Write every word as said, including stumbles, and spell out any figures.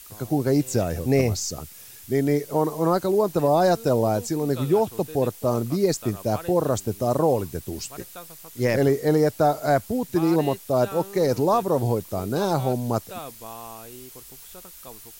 kuinka itse aiheuttamassaan. Niin, niin on, on aika luontevaa ajatella, että silloin niin johtoportaan viestintää porrastetaan roolitetusti. Yep. Eli, eli että Putin ilmoittaa, että okei, että Lavrov hoitaa nämä hommat,